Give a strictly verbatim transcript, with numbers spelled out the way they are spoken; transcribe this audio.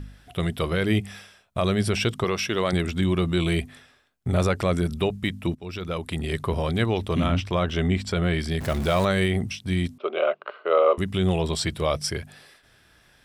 kto mi to verí, ale my sme všetko rozširovanie vždy urobili na základe dopytu, požiadavky niekoho. Nebol to mm. náš tlak, že my chceme ísť niekam ďalej, vždy to nejak vyplynulo zo situácie.